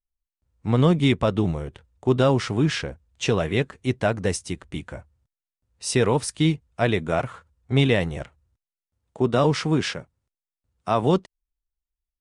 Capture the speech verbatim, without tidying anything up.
Многие подумают, куда уж выше, человек и так достиг пика. Серовский, олигарх, миллионер. Куда уж выше. А вот